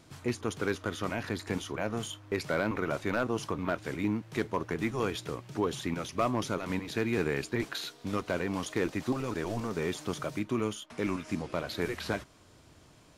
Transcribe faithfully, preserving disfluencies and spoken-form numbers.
Estos tres personajes censurados, estarán relacionados con Marceline. ¿Que por qué digo esto? Pues si nos vamos a la miniserie de Styx, notaremos que el título de uno de estos capítulos, el último para ser exacto,